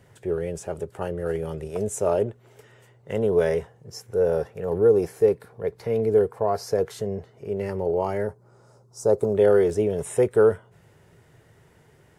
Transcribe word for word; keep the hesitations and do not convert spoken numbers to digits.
experience, have the primary on the inside. Anyway, it's the, you know, really thick rectangular cross-section enamel wire. Secondary is even thicker.